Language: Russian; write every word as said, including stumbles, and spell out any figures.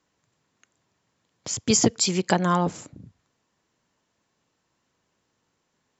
список тв каналов